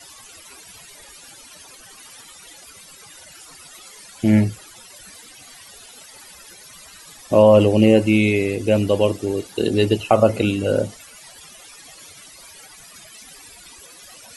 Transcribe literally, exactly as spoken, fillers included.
مم. اه الأغنية دي جامدة برضو، بت- بتحرك ال